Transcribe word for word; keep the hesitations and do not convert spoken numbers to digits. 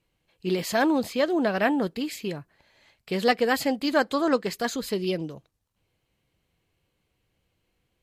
y les ha anunciado una gran noticia, que es la que da sentido a todo lo que está sucediendo.